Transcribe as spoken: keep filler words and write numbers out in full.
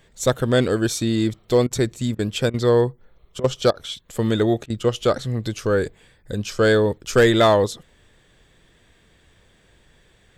Sacramento received Dante DiVincenzo, Josh Jackson from Milwaukee, Josh Jackson from Detroit, and Trey, Trey Lyles